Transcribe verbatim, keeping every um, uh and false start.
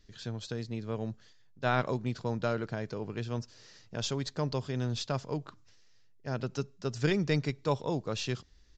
Ik zeg nog steeds niet waarom daar ook niet gewoon duidelijkheid over is. Want ja, zoiets kan toch in een staf ook... Ja, dat, dat, dat wringt denk ik toch ook. Als je